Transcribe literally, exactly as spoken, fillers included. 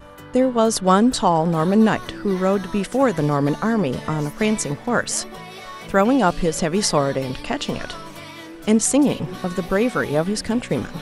There was one tall Norman knight who rode before the Norman army on a prancing horse, throwing up his heavy sword and catching it, and singing of the bravery of his countrymen.